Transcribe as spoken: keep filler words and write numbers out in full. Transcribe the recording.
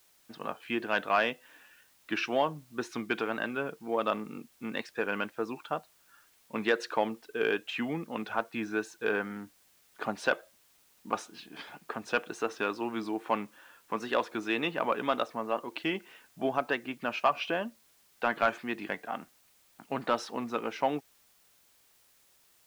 oder vier drei drei geschworen bis zum bitteren Ende, wo er dann ein Experiment versucht hat. Und jetzt kommt äh, Tune und hat dieses ähm, Konzept, was ich, Konzept ist das ja sowieso von, von sich aus gesehen nicht, aber immer, dass man sagt, okay, wo hat der Gegner Schwachstellen? Da greifen wir direkt an. Und dass unsere Chance